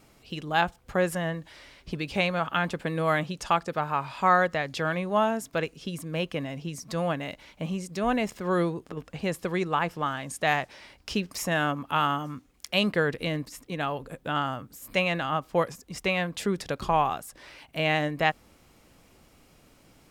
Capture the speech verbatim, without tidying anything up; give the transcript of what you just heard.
He left prison. He became an entrepreneur, and he talked about how hard that journey was, but it, he's making it. He's doing it. And he's doing it through his three lifelines that keeps him um, anchored in, you know, um, staying, uh, for, staying true to the cause. And that